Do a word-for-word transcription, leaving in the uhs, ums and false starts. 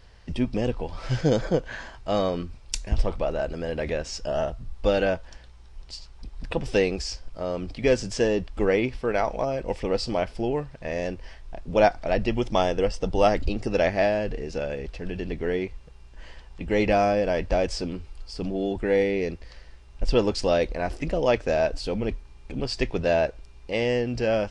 Duke Medical. um, I'll talk about that in a minute, I guess. Uh, but uh, a couple things. Um, you guys had said gray for an outline or for the rest of my floor, and what I, what I did with my the rest of the black ink that I had is I turned it into gray, the gray dye, and I dyed some some wool gray, and that's what it looks like. And I think I like that, so I'm gonna I'm gonna stick with that. And uh,